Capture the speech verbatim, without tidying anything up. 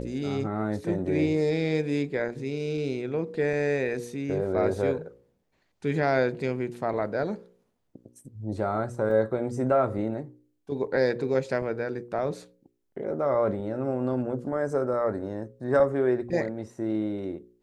ti. Ajá, Se tu entendi. diga assim, enlouquece fácil. Beleza. Tu já tinha ouvido falar dela? Já, essa é com o M C Davi, né? Tu, go- é, tu gostava dela e tal? É da horinha, não, não muito, mas é da horinha. Tu já viu ele com o É, M C.